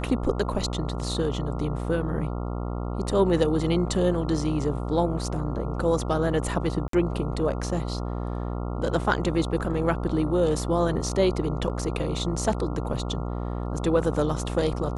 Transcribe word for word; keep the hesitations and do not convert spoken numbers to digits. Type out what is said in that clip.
quickly put the question to the surgeon of the infirmary. He told me there was an internal disease of long-standing caused by Leonard's habit of drinking to excess, that the fact of his becoming rapidly worse while in a state of intoxication settled the question as to whether the last fatal